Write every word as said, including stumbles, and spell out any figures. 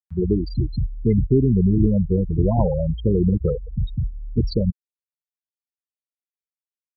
releases, including the newly unveiled Wow and Chili Makeovers. It's some